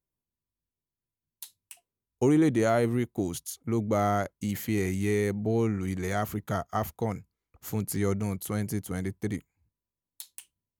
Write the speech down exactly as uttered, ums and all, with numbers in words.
Orílẹ̀-èdè Ivory Coast ló gba ife ẹ̀yẹ bọ́ọ̀lù ilẹ̀ Áfíríkà AFCON fún ti ọdún twenty twenty-three.